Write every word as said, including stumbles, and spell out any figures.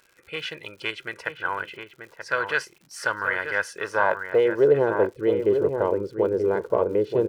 Patient engagement technology. So just summary, I guess, is that they really have like three engagement problems. One is lack of automation,